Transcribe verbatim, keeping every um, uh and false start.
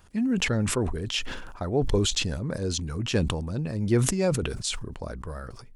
in return for which I will post him as no gentleman and give the evidence," replied Brierly.